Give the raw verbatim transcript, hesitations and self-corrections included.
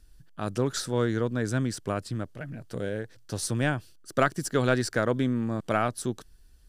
a dlh svojej rodnej zemi splatím a pre mňa to je, to som ja. Z praktického hľadiska robím prácu,